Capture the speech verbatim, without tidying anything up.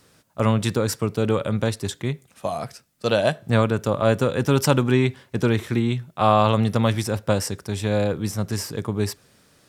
A rovnou ti to exportuje do em pé čtyři. Fakt? To jde? Jo, jde to. A je to, je to docela dobrý, je to rychlý a hlavně tam máš víc ef pé esek, takže víc na ty jakoby